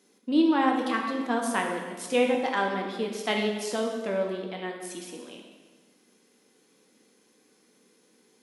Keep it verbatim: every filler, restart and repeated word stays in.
Meanwhile, the captain fell silent and stared at the element he had studied so thoroughly and unceasingly.